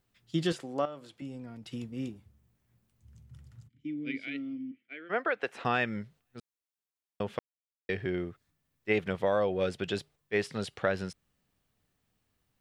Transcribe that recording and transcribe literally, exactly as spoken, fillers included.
He just loves being on T V. He was. Like, I, um... I remember at the time, who Dave Navarro was, but just based on his presence,